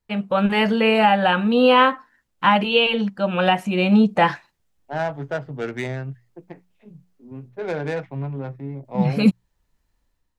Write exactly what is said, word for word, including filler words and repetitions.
en ponerle a la mía Ariel como la sirenita. Ah, pues está súper bien. Sí, deberías ponerlo así. O un